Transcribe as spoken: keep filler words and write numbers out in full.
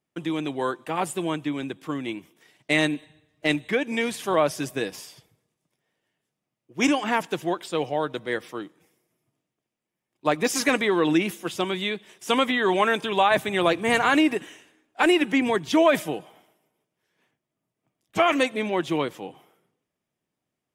doing the work. God's the one doing the pruning. And, and good news for us is this. We don't have to work so hard to bear fruit. Like, this is going to be a relief for some of you. Some of you are wandering through life and you're like, man, I need to, I need to be more joyful. God, make me more joyful.